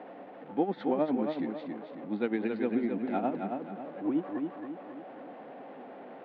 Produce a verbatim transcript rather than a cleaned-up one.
Bonsoir, monsieur. Vous avez réservé une table? Oui, oui.